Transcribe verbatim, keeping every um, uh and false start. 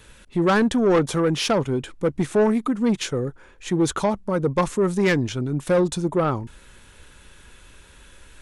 He ran towards her and shouted, but before he could reach her, she was caught by the buffer of the engine and fell to the ground.